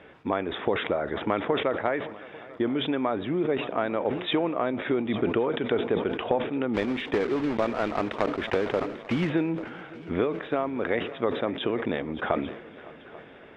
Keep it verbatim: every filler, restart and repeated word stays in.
meines Vorschlages. Mein Vorschlag heißt, wir müssen im Asylrecht eine Option einführen, die bedeutet, dass der betroffene Mensch, der irgendwann einen Antrag gestellt hat, diesen wirksam, rechtswirksam zurücknehmen kann.